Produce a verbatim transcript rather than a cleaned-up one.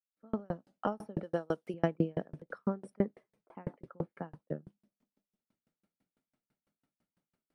Fuller also developed the idea of the constant tactical factor.